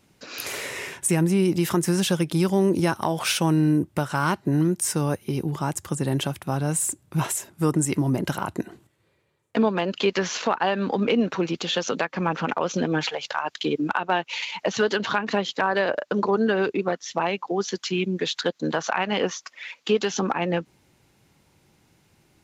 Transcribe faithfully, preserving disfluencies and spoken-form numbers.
Sie haben die, die französische Regierung ja auch schon beraten. Zur E U-Ratspräsidentschaft war das. Was würden Sie im Moment raten? Im Moment geht es vor allem um Innenpolitisches und da kann man von außen immer schlecht Rat geben. Aber es wird in Frankreich gerade im Grunde über zwei große Themen gestritten. Das eine ist, geht es um eine